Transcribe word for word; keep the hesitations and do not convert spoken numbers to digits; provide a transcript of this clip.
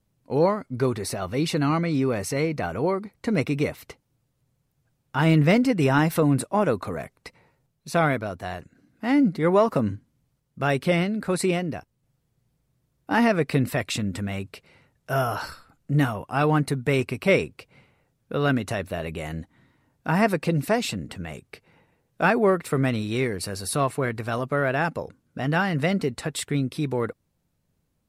Or go to salvation army u s a dot org to make a gift. I invented the iPhone's autocorrect. Sorry about that. And you're welcome. By Ken Cosienda. I have a confection to make. Ugh, no, I want to bake a cake. Let me type that again. I have a confession to make. I worked for many years as a software developer at Apple, and I invented touchscreen keyboard